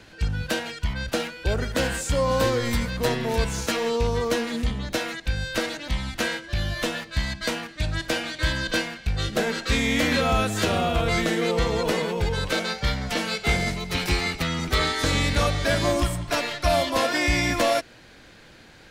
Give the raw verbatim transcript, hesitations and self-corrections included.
porque soy como soy. Me tiras adiós.